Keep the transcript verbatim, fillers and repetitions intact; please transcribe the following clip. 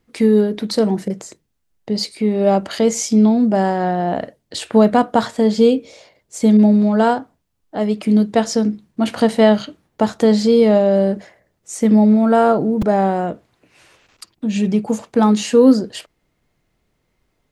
que toute seule en fait. Parce que après, sinon, bah, je pourrais pas partager ces moments-là avec une autre personne. Moi, je préfère partager euh, ces moments-là où bah, je découvre plein de choses.